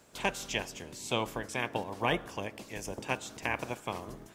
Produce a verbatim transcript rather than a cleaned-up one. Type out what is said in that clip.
Touch gestures. So for example, a right click is a touch tap of the phone.